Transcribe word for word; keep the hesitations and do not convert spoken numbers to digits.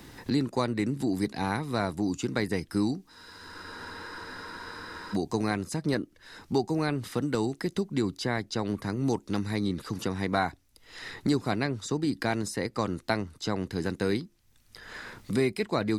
liên quan đến vụ Việt Á và vụ chuyến bay giải cứu. Bộ Công an xác nhận, Bộ Công an phấn đấu kết thúc điều tra trong tháng một năm hai nghìn không trăm hai mươi ba. Nhiều khả năng số bị can sẽ còn tăng trong thời gian tới. Về kết quả điều